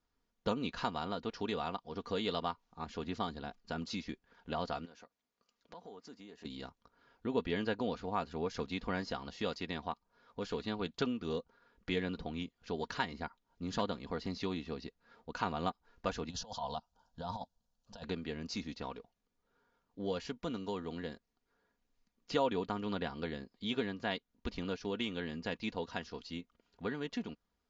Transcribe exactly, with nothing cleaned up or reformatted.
等你看完了，都处理完了，我说可以了吧？啊，手机放下来，咱们继续聊咱们的事儿。包括我自己也是一样，如果别人在跟我说话的时候，我手机突然响了，需要接电话，我首先会征得别人的同意，说我看一下，您稍等一会儿，先休息休息。我看完了，把手机收好了，然后再跟别人继续交流。我是不能够容忍交流当中的两个人，一个人在不停的说，另一个人在低头看手机。我认为这种